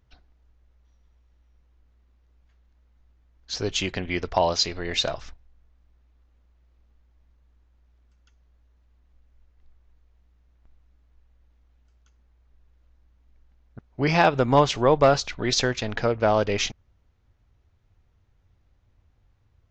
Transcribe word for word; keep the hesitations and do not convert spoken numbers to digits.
so that you can view the policy for yourself. We have the most robust research and code validation